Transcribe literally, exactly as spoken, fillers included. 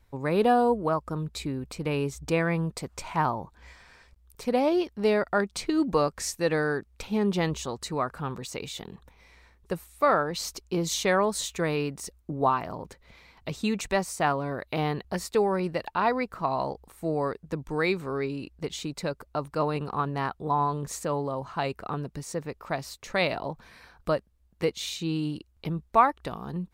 Rado, welcome to today's Daring to Tell. Today, there are two books that are tangential to our conversation. The first is Cheryl Strayed's Wild, a huge bestseller and a story that I recall for the bravery that she took of going on that long solo hike on the Pacific Crest Trail, but that she embarked on